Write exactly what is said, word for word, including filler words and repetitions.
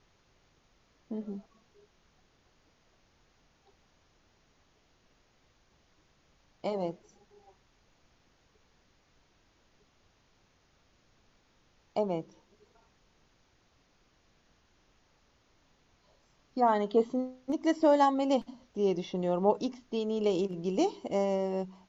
Hı hı. Evet, evet. Yani kesinlikle söylenmeli diye düşünüyorum. O X diniyle ilgili eee,